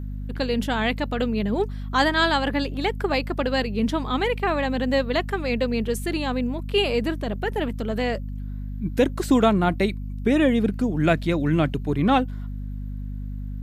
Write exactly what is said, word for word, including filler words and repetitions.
என்று அழைக்கப்படும் எனவும் அதனால் அவர்கள் இலக்கு வைக்கப்படுவர் என்றும் அமெரிக்காவிடமிருந்து விலக்கம் வேண்டும் என்று சிரியாவின் முக்கிய எதிர்த்தரப்பு தெரிவித்துள்ளது. தெற்கு சூடான் நாட்டை பேரழிவிற்கு உள்ளாக்கிய உள்நாட்டு போரினால்